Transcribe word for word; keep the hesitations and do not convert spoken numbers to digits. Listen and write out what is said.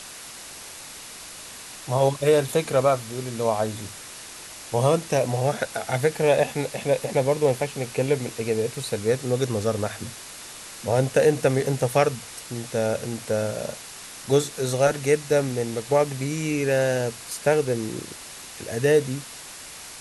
ما هو هي الفكرة بقى، بيقول اللي هو عايزه. ما هو انت، ما هو إح- على فكرة احنا احنا احنا برضو ما ينفعش نتكلم من الايجابيات والسلبيات من وجهة نظرنا احنا. ما هو انت انت م- انت فرد، انت انت جزء صغير جدا من مجموعة كبيرة بتستخدم الأداة دي.